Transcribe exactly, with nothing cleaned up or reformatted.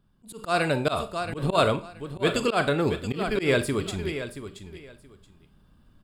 కారణంగా బుధవారం వెతుకులాటను నిలిపివేయాల్సి వచ్చింది.